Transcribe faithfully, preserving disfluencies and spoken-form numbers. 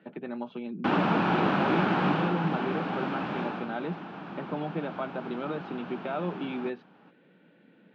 que tenemos hoy en día. Hoy uno de los mayores problemas generacionales es como que le falta primero de significado y de